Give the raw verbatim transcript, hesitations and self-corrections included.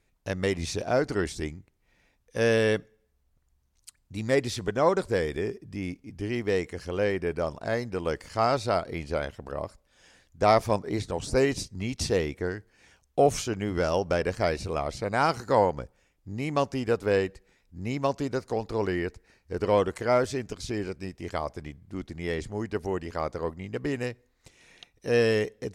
en medische uitrusting. Uh, die medische benodigdheden, die drie weken geleden dan eindelijk Gaza in zijn gebracht, daarvan is nog steeds niet zeker of ze nu wel bij de gijzelaars zijn aangekomen. Niemand die dat weet, niemand die dat controleert. Het Rode Kruis interesseert het niet, die gaat er niet, doet er niet eens moeite voor, die gaat er ook niet naar binnen. Uh, het